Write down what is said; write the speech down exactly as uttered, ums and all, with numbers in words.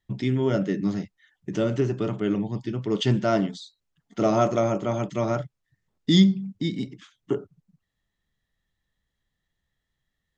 continuo durante, no sé, literalmente se puede romper el lomo continuo por ochenta años. Trabajar, trabajar, trabajar, trabajar. Y, y, y